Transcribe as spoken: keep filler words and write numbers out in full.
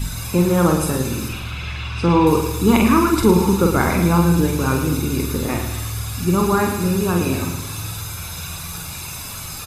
in their like seventies. So yeah, if I went to a hookah bar and y'all be like, wow, you're an idiot for that. You know what? Maybe I am.